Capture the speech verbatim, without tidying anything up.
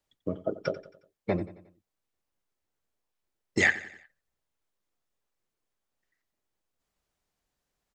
Perfecto. Bien. Ya.